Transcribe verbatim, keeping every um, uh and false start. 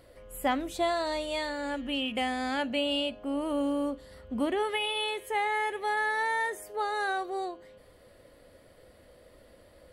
ಸಂಶಯ ಬಿಡಬೇಕು, ಗುರುವೇ ಸರ್ವಸ್ವವು.